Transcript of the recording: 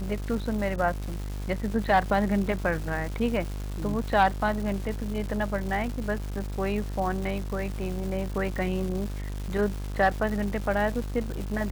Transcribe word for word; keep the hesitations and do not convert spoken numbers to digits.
देख तू सुन मेरी बात सुन, जैसे तू चार पाँच घंटे पढ़ रहा है, ठीक है, तो हम्म, वो चार पाँच घंटे तुझे इतना पढ़ना है कि बस कोई फोन नहीं, कोई टीवी नहीं, कोई कहीं नहीं। जो चार पाँच घंटे पढ़ा है तो सिर्फ इतना